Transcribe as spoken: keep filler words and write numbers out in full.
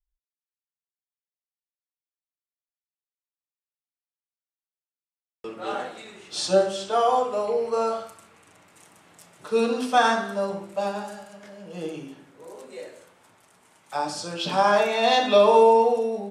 Searched all over, couldn't find nobody. Oh, yeah. I searched high and low,